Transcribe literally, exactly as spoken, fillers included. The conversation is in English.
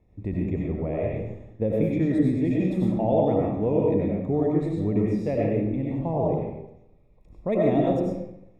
Didn't give it away. That features musicians from all around the globe in a gorgeous wooded setting in Holly. Right now, let's